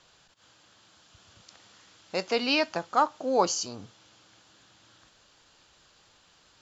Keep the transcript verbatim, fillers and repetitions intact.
это лето как осень